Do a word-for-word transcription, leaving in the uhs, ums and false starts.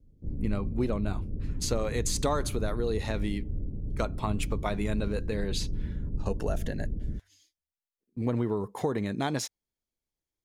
you know, we don't know. So it starts with that really heavy gut punch, but by the end of it, there's hope left in it. When we were recording it, not necessarily